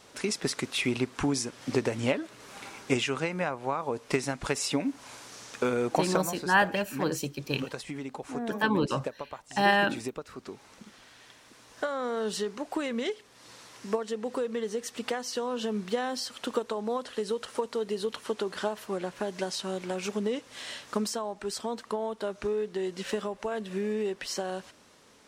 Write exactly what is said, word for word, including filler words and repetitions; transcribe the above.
Parce que tu es l'épouse de Daniel et j'aurais aimé avoir tes impressions euh, concernant ce stage. Tu as suivi les cours photo, mm. même si tu n'as pas participé, euh... tu ne faisais pas de photos. Euh, j'ai beaucoup aimé. Bon, j'ai beaucoup aimé les explications. J'aime bien, surtout quand on montre les autres photos des autres photographes à la fin de la, de la journée. Comme ça, on peut se rendre compte un peu des différents points de vue et puis ça...